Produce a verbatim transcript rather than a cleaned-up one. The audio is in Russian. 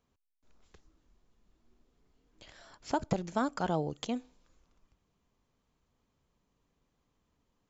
фактор два караоке